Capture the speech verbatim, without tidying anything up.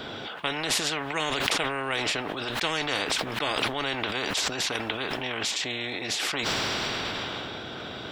And this is a rather clever arrangement with a dinette, but one end of it, this end of it, nearest to you, is free.